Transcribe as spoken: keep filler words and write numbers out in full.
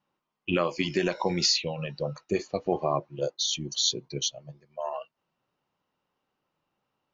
L'avis de la commission est donc défavorable sur ces deux amendements.